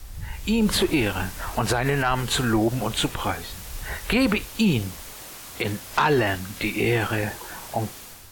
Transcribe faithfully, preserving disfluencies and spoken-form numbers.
ihm zu ehren und seinen Namen zu loben und zu preisen. Gebe ihm in allem die Ehre und